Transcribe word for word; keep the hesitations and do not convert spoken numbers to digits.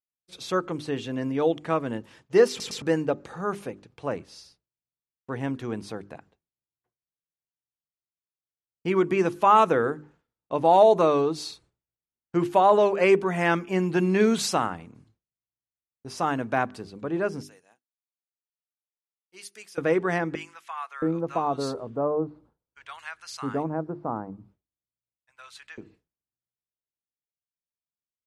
circumcision in the Old Covenant, this would have been the perfect place for him to insert that. He would be the father of all those who follow Abraham in the new sign, the sign of baptism. But he doesn't say that. He speaks of Abraham being the father, being the of, father those of those who don't have the sign, who don't have the sign, and those who do.